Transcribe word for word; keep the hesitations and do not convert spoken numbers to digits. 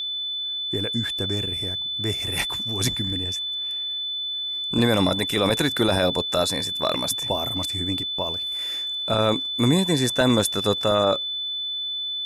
vielä yhtä verheä, vehreä kuin vuosikymmeniä sitten. Nimenomaan, että kilometrit kyllä helpottaa siinä sitten varmasti. Varmasti hyvinkin paljon. Öö, mä mietin siis tämmöistä, tota,